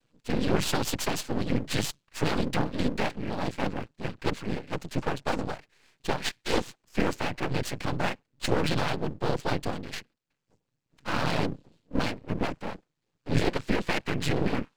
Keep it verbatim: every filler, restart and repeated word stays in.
then you're so successful, you just truly don't need that in your life ever. Yeah, good for you. You have the two cards. By the way, Josh, if Fear Factor makes a comeback, George and I would both like to audition. I might regret that. Is it a Fear Factor Junior?